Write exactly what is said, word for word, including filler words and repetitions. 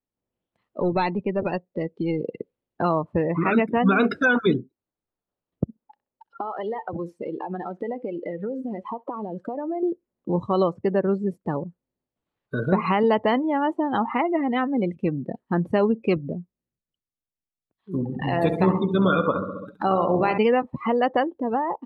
وبعد كده بقى ت ت آه، في مع حاجة الك مع تانية الكامل. آه، لأ بُص ال ما أنا قُلت لك ال الرز هيتحط على الكراميل وخلاص كده الرز استوى. في أها. حلة تانية مثلًا أو حاجة هنعمل الكبدة، هنسوي الكبدة. إمم، آآ، ف بتاكلوا الكبدة مع بعض. آه، وبعد كده في حلة تالتة بقى